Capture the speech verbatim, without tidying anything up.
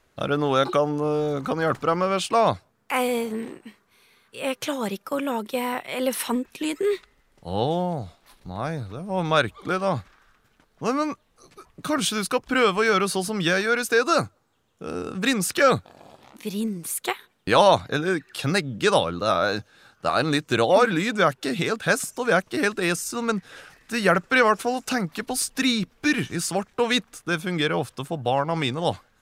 Er det noe jeg kan, kan hjelpe deg med, Vesla? Uh, jeg klarer ikke å lage elefantlyden. Åh, nei, det var merkelig da. Nei, men kanskje du skal prøve å gjøre sånn som jeg gjør i stedet? Uh, vrinske. Vrinske? Ja, eller knegge da. Det er, det er en litt rar lyd. Vi er ikke helt hest, og vi er ikke helt esel, men det hjelper i hvert fall å tenke på striper i svart og hvitt. Det fungerer ofte for barna mine da.